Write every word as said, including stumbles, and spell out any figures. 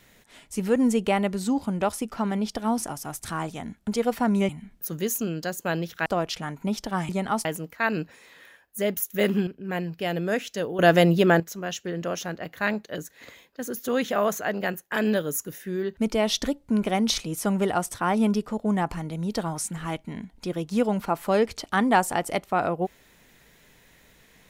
Sie würden sie gerne besuchen, doch sie kommen nicht raus aus Australien und ihre Familien. Zu wissen, dass man nicht rein Deutschland nicht reisen kann, selbst wenn man gerne möchte oder wenn jemand zum Beispiel in Deutschland erkrankt ist, das ist durchaus ein ganz anderes Gefühl. Mit der strikten Grenzschließung will Australien die Corona-Pandemie draußen halten. Die Regierung verfolgt, anders als etwa Europa,